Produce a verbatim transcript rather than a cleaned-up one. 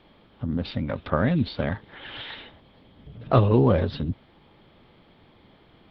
I'm missing a parens there. O as in